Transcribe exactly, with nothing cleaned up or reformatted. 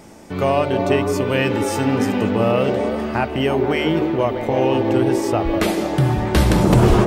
God who takes away the sins of the world, happy are we who are called to his supper.